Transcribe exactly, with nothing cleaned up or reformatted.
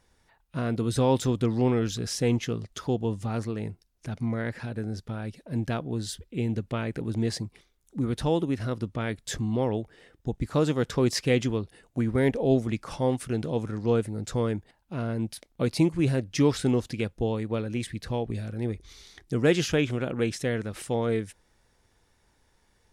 And there was also the Runner's Essential tub of Vaseline that Mark had in his bag, and that was in the bag that was missing. We were told that we'd have the bag tomorrow, but because of our tight schedule, we weren't overly confident of it arriving on time. And I think we had just enough to get by. Well, at least we thought we had anyway. The registration for that race started at five.